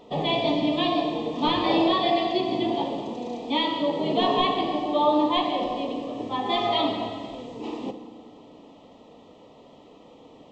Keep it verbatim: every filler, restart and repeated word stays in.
Sasa msemaji maana imara ni kutiduka. Nyanzo kuiba haki kuwaona haki sisi. Pastor